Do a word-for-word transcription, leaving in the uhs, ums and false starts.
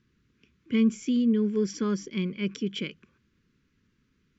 Pansy Novosource and Accucheck